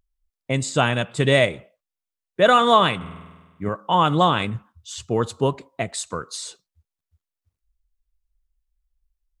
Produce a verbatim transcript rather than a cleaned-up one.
and sign up today. BetOnline, your online sportsbook experts.